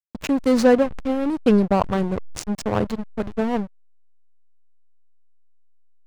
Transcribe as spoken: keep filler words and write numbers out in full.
The truth is, I don't care anything about my looks, and so I didn't put it on.